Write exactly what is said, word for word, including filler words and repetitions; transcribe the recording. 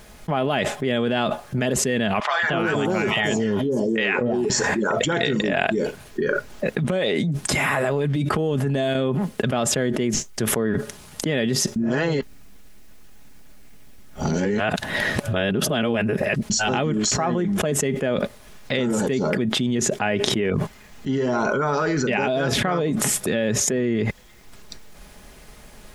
my life, you know, without medicine, and I'll probably never really my parents. Yeah, yeah, yeah, yeah. yeah. Objectively, yeah. yeah, yeah. But yeah, that would be cool to know about certain things before, you know, just. Man. Uh, but just not went to that. Uh, I would probably play safe though and stick sorry. with Genius I Q. Yeah, no, I'll use it. Yeah, that, I was probably uh, say.